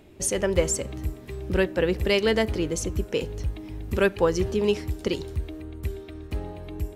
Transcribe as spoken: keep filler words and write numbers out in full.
sedamdeset. Broj prvih pregleda trideset pet. Broj pozitivnih tri.